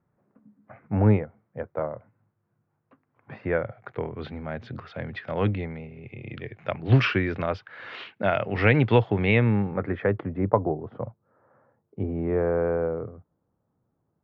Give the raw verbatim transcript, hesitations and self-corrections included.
мы — это все, кто занимается голосовыми технологиями, или там лучшие из нас, уже неплохо умеем отличать людей по голосу. И